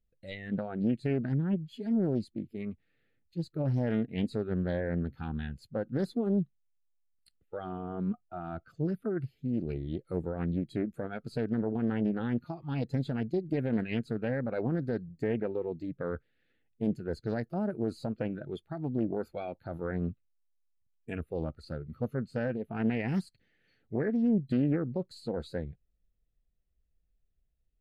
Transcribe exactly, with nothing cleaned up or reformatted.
and on YouTube, and I, generally speaking, just go ahead and answer them there in the comments. But this one from uh, Clifford Healy over on YouTube from episode number one ninety-nine caught my attention. I did give him an answer there, but I wanted to dig a little deeper into this because I thought it was something that was probably worthwhile covering in a full episode. And Clifford said, if I may ask, where do you do your book sourcing?